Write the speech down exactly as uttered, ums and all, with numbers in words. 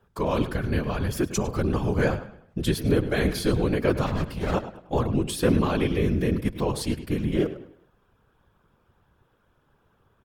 کال کرنے والے سے چوکنا ہو گیا جس نے بینک سے ہونے کا دعویٰ کیا اور مجھ سے مالی لین دین کی توثیق کے لیے